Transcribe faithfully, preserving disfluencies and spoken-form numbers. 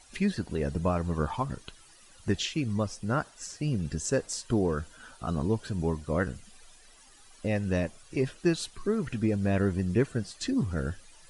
confusedly at the bottom of her heart that she must not seem to set store on the Luxembourg garden, and that if this proved to be a matter of indifference to her,